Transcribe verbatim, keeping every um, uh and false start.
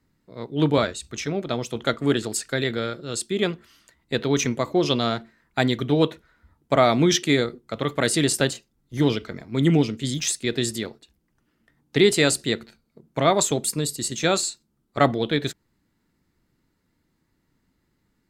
улыбаюсь. Почему? Потому что, вот как выразился коллега Спирин, это очень похоже на анекдот про мышки, которых просили стать ежиками. Мы не можем физически это сделать. Третий аспект. Право собственности сейчас работает.